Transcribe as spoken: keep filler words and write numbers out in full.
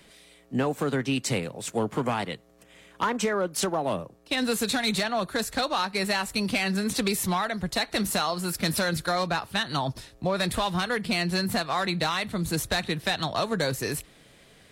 No further details were provided. I'm Jared Cirillo. Kansas Attorney General Chris Kobach is asking Kansans to be smart and protect themselves as concerns grow about fentanyl. More than twelve hundred Kansans have already died from suspected fentanyl overdoses.